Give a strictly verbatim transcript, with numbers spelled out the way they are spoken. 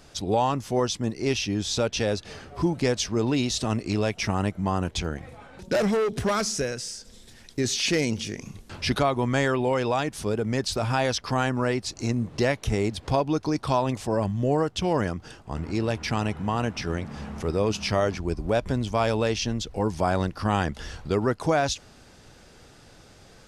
law enforcement issues such as who gets released on electronic monitoring. That whole process is changing. Chicago Mayor Lori Lightfoot, amidst the highest crime rates in decades, publicly calling for a moratorium on electronic monitoring for those charged with weapons violations or violent crime. The request